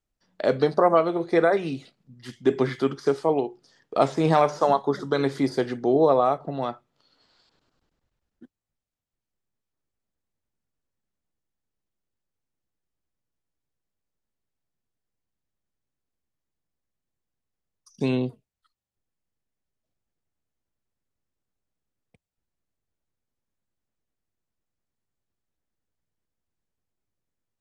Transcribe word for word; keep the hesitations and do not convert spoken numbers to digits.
É bem provável que eu queira ir, de- depois de tudo que você falou. Assim, em relação a custo-benefício, é de boa lá? Como é? Sim.